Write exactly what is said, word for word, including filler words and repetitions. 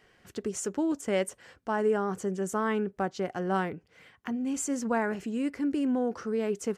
have to be supported by the art and design budget alone. And this is where if you can be more creative